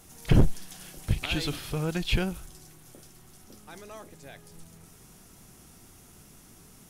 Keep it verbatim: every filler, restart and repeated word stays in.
Pictures I, of furniture? I'm an architect.